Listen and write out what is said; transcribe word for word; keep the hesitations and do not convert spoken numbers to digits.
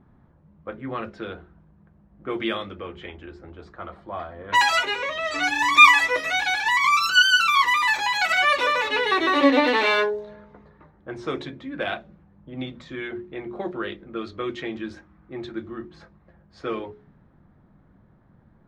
but you want it to go beyond the bow changes and just kind of fly. And so to do that, you need to incorporate those bow changes into the groups. So